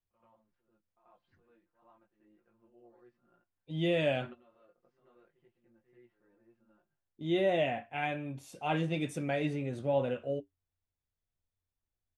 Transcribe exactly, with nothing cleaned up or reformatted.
Absolute calamity of the war, isn't it? Yeah. That's another, that's another kick in the teeth, really, isn't it? Yeah, and I just think it's amazing as well that it all